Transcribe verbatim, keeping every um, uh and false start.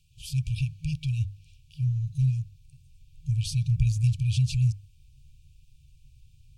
sempre repito, né, que eu, quando eu conversei com o presidente para a gente